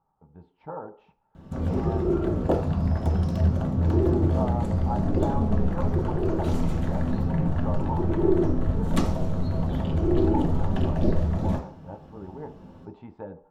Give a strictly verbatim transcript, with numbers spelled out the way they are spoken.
of this church. And uh, I found the church that's really weird. But she said,